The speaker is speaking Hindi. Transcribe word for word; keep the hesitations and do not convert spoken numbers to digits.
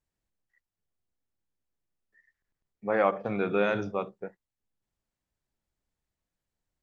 भाई ऑप्शन दे दो यार इस बात पे।